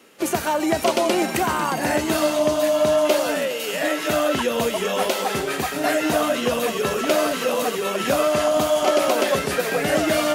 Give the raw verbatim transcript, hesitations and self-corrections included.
Bisa kalian favoritkan. Hey yo, hey yo yo yo, hey yo yo yo yo yo yo yo.